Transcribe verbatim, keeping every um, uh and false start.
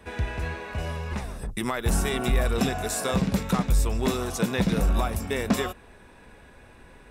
You might have seen me at a liquor store, copping some woods, a nigga, life been different.